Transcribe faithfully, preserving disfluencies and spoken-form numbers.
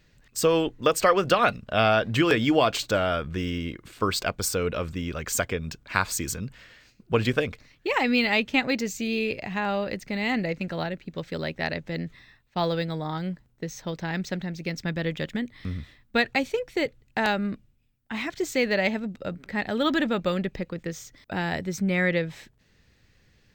So let's start with Dawn. Uh, Julia, you watched uh, the first episode of the like second half season. What did you think? Yeah, I mean, I can't wait to see how it's going to end. I think a lot of people feel like that. I've been following along this whole time, sometimes against my better judgment. Mm-hmm. But I think that um, I have to say that I have a, a, a little bit of a bone to pick with this uh, this narrative